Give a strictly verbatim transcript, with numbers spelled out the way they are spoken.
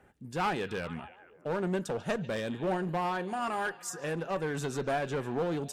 Diadem, ornamental headband worn by monarchs and others as a badge of royalty.